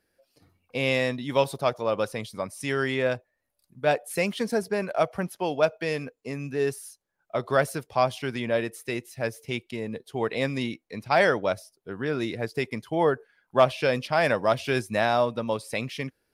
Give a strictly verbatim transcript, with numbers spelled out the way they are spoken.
And you've also talked a lot about sanctions on Syria, but sanctions has been a principal weapon in this aggressive posture the United States has taken toward, and the entire West really has taken toward Russia and China. Russia is now the most sanctioned